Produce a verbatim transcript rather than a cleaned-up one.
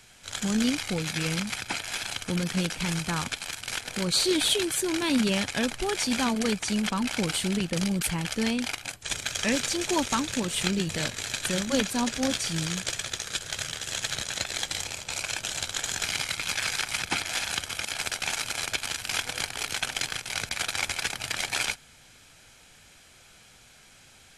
模拟火源，我们可以看到火势迅速蔓延，而波及到未经防火处理的木材堆，而经过防火处理的则未遭波及。